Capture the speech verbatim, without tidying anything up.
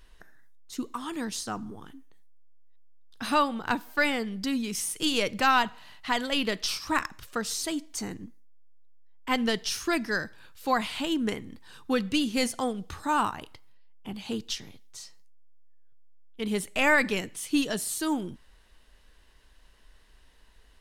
to honor someone. Oh, my friend, do you see it? God had laid a trap for Satan. And the trigger for Haman would be his own pride and hatred. In his arrogance, he assumed